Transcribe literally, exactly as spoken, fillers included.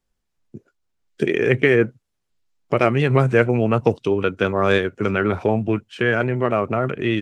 Sí, es que para mí es más ya como una costumbre el tema de prender la compu, che, alguien para hablar y